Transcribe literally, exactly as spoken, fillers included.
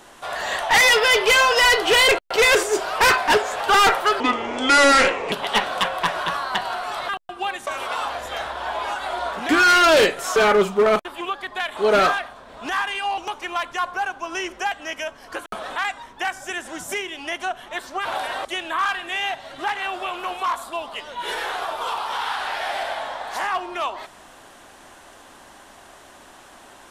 Hey, the girl got Jadakiss. Start from the neck. What is good, Saddles, bro. If you look at that, what up? Now they all looking like y'all better believe that, nigga. Cause that, that shit is receding, nigga. It's getting hot in here. Let it will know my slogan. Hell no.